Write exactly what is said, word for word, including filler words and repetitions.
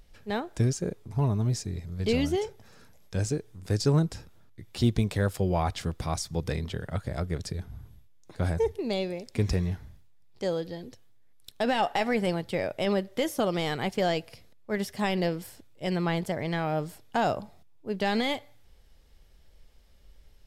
No? Does it? Hold on, let me see. Vigilant. Does it? Does it? Vigilant? Keeping careful watch for possible danger. Okay, I'll give it to you. Go ahead. Maybe. Continue. Diligent. About everything with Drew. And with this little man, I feel like we're just kind of in the mindset right now of, oh, we've done it.